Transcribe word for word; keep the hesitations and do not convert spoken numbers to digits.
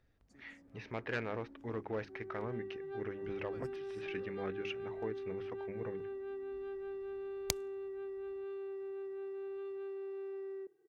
Несмотря на рост уругвайской экономики, уровень безработицы среди молодежи находится на высоком уровне.